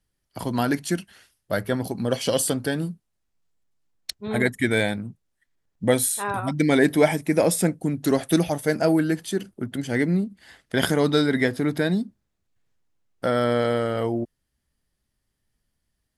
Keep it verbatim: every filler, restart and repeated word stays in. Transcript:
اخد معاه ليكتشر، بعد كده ما أخد- ما اروحش اصلا تاني. امم. حاجات كده يعني. بس اه. لحد ما لقيت واحد كده اصلا كنت رحت له حرفيا اول ليكتشر قلت مش عاجبني، في الاخر هو ده اللي رجعت له تاني. آه